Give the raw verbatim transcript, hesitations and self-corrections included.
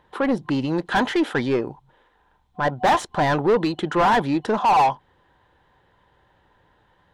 for it is beating the country for you. My best plan will be to drive you to the hall.